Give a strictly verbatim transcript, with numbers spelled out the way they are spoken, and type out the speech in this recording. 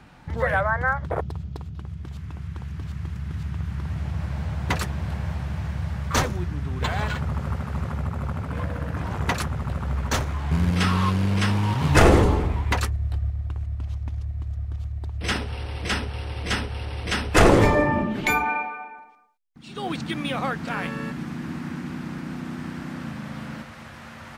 de La Habana. I wouldn't do that. She's always giving me a hard time.